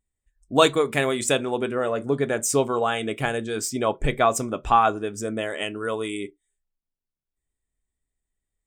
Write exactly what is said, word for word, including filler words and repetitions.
like what kind of what you said in a little bit earlier, like look at that silver lining to kind of just, you know, pick out some of the positives in there and really